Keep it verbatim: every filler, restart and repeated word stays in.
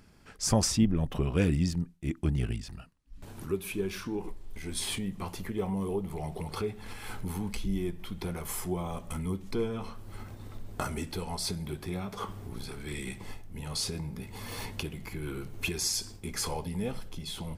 sensible entre réalisme et onirisme. Lotfi Achour, je suis particulièrement heureux de vous rencontrer, vous qui êtes tout à la fois un auteur, un metteur en scène de théâtre. Vous avez mis en scène des, quelques pièces extraordinaires qui sont